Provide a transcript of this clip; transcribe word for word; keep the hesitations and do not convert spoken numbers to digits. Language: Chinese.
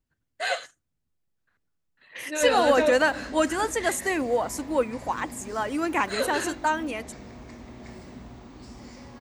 这个就有的就我觉得，我觉得这个是对我是过于滑稽了，因为感觉像是当年